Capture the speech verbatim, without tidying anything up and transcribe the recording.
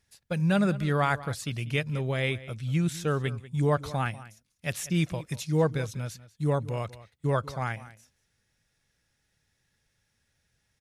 but none of the bureaucracy to get in the way of you serving your clients. At Stifel, it's your business, your book, your clients.